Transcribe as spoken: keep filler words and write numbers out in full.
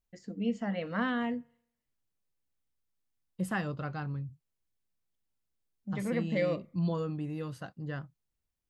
de subir, sale mal. Esa es otra, Carmen. Yo creo que es peor. Así, modo envidiosa, ya.